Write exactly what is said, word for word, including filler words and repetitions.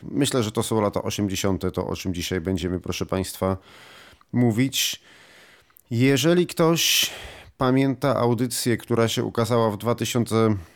Myślę, że to są lata osiemdziesiąte, to o czym dzisiaj będziemy, proszę Państwa, mówić. Jeżeli ktoś pamięta audycję, która się ukazała w dwa tysiące